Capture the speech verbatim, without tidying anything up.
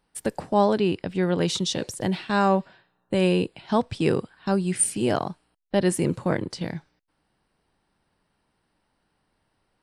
It's the quality of your relationships and how they help you, how you feel. That is important here.